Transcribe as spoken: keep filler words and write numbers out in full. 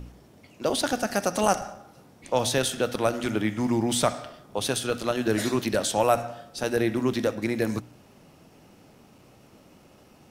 Tidak usah kata-kata telat. Oh saya sudah terlanjur dari dulu rusak. Oh saya sudah terlanjur dari dulu tidak sholat. Saya dari dulu tidak begini dan begini.